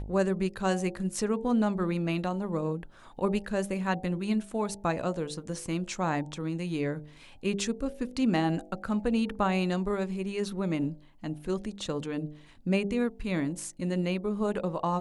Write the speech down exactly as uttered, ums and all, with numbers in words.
whether because a considerable number remained on the road or because they had been reinforced by others of the same tribe during the year, a troop of fifty men, accompanied by a number of hideous women and filthy children, made their appearance in the neighborhood of